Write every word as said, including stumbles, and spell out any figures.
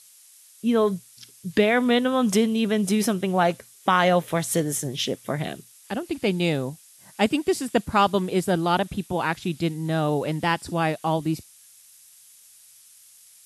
you know, bare minimum didn't even do something like file for citizenship for him. I don't think they knew. I think this is the problem, is a lot of people actually didn't know, and that's why all these